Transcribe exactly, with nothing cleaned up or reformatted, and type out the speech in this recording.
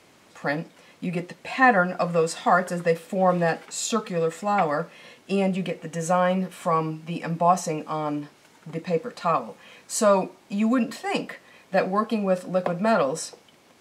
print, you get the pattern of those hearts as they form that circular flower, and you get the design from the embossing on the paper towel. So you wouldn't think that working with liquid metals